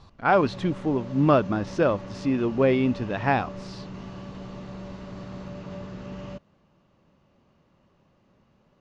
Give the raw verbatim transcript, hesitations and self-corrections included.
I was too full of mud myself to see the way into the house.